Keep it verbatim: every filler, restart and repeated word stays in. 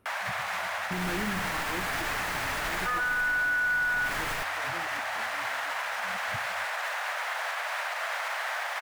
nyuma y'umuhango wo